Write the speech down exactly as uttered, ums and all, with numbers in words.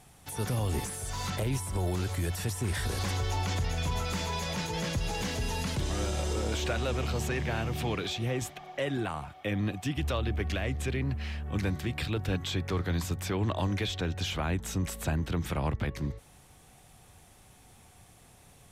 Sodalis. Eins Wohl gut versichert. Stellen wir sehr gerne vor. Sie heisst Ella, eine digitale Begleiterin, und entwickelt hat sie die Organisation Angestellte Schweiz und das Zentrum für Arbeit und